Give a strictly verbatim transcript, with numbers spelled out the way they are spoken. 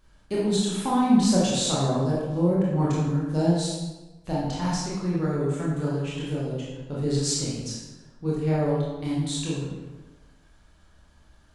It was to find such a sorrow that Lord Mortimer thus fantastically rode from village to village of his estates, with herald and steward.